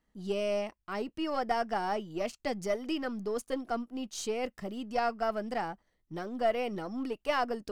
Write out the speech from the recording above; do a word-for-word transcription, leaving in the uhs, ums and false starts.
ಯೇ ಐ.ಪಿ.ಒ.ದಾಗ ಎಷ್ಟ ಜಲ್ದಿ ನಮ್ ದೋಸ್ತನ್ ಕಂಪನಿದ್ ಷೇರ್ ಖರೀದ್ಯಾಗ್ಯಾವಂದ್ರ ನಂಗರೆ ನಂಬ್ಲಿಕ್ಕೇ ಆಗಲ್ತು.